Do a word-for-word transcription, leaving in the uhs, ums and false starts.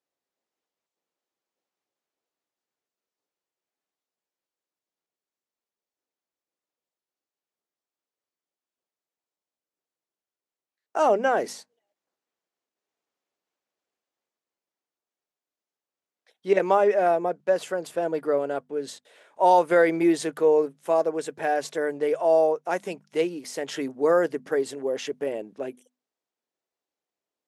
Oh, nice. Yeah, my uh, my best friend's family growing up was all very musical. Father was a pastor, and they all I think they essentially were the praise and worship band. Like